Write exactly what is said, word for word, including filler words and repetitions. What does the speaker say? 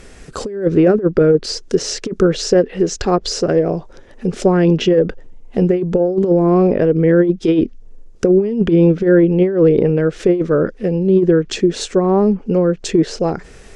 Clear of the other boats, the skipper set his topsail and flying jib, and they bowled along at a merry gait, the wind being very nearly in their favor, and neither too strong nor too slack.